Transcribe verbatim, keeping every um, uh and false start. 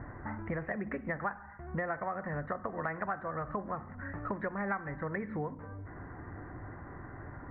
thì nó sẽ bị kích nha các bạn. Nên là các bạn có thể là chọn tốc độ đánh, các bạn chọn là không không chấm hai mươi lăm để cho nó ít xuống.